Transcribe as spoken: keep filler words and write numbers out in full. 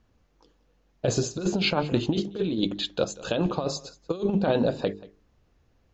Es ist wissenschaftlich nicht belegt, dass Trennkost irgendeinen Effekt hat.